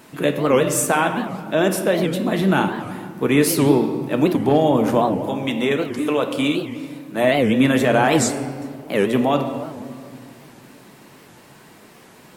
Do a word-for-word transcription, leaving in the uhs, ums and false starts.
eleitoral, ele sabe antes da gente imaginar. Por isso, é muito bom, João, como mineiro, tê-lo aqui, né, em Minas Gerais, é, de modo